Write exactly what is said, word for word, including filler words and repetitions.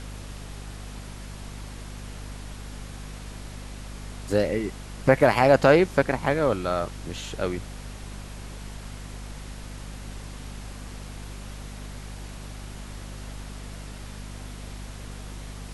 زي ايه؟ فاكر حاجة؟ طيب فاكر حاجة ولا مش قوي؟